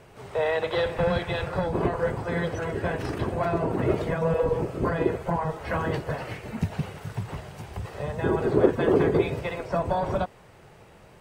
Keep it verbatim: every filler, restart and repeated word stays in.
And again, Boyd and Cold Harbor cleared through fence twelve, the yellow Brave Farm Giant bench. And now on his way to fence thirteen, getting himself all set up.